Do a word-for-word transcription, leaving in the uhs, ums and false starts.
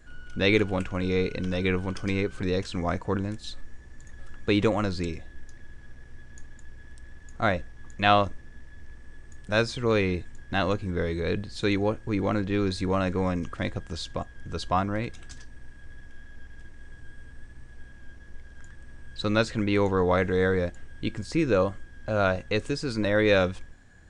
negative one twenty-eight and negative one twenty-eight for the x and y coordinates, but you don't want a z. Alright, now that's really not looking very good. So you what you want to do is you want to go and crank up the sp the spawn rate. So that's going to be over a wider area. You can see though, uh, if this is an area of